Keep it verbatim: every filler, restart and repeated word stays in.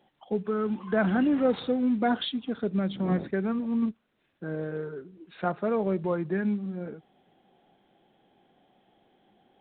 خب در همین راستا اون بخشی که خدمت شما عرض کردم، اون سفر آقای بایدن